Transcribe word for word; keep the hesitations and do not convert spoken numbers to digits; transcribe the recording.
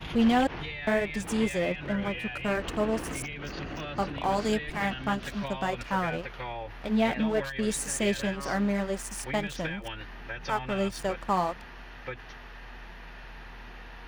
We know that yeah, there are yeah, diseases yeah, Andrew, in which yeah, occur total cessation of all the apparent functions of vitality, and yet yeah, in which these cessations are merely suspensions, properly so called. But